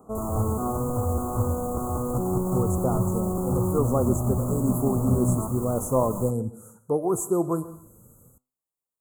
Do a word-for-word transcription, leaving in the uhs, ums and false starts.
Sports content, and it feels like it's been eighty-four years since we last saw a game, but we're still bringing